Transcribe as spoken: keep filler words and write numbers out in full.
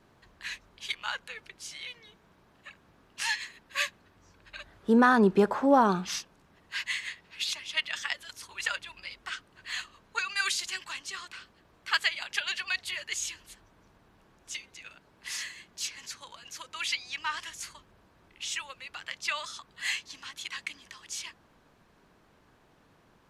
姨妈，对不起你。姨妈，你别哭啊。珊珊这孩子从小就没爸，我又没有时间管教他，他才养成了这么倔的性子。晶晶，千错万错都是姨妈的错，是我没把他教好，姨妈替他跟你道歉。